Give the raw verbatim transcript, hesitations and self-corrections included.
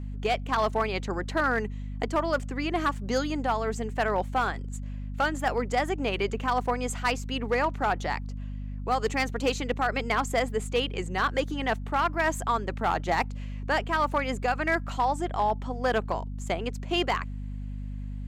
get California to return a total of three point five billion dollars in federal funds, funds that were designated to California's high-speed rail project. Well, the Transportation Department now says the state is not making enough progress on the project, but California's governor calls it all political, saying it's payback.